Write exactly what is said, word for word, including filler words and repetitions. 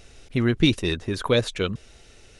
He repeated his question.